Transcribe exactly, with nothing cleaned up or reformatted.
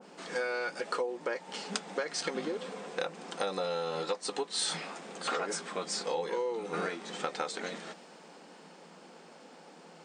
Uh, a cold back. Backs can be good. Yeah, and uh, Ratzeputs. Ratzeputs. Oh yeah, oh. Great, fantastic. Great.